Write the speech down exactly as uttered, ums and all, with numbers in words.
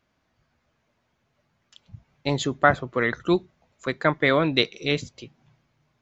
En su paso por el club fue campeón de St.